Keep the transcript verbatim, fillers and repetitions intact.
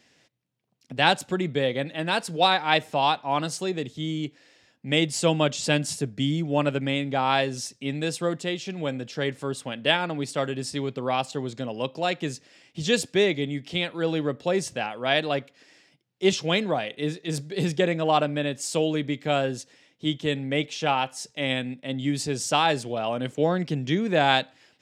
That's pretty big. And, and that's why I thought, honestly, that he made so much sense to be one of the main guys in this rotation when the trade first went down and we started to see what the roster was going to look like. Is he's just big and you can't really replace that, right? Like Ish Wainwright is is is getting a lot of minutes solely because he can make shots and and use his size well. And if Warren can do that,